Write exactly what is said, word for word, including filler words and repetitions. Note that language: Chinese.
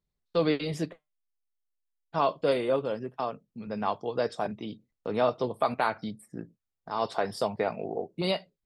说不定是靠对，有可能是靠我们的脑波在传递，可能要做个放大机制，然后传送这样。我因为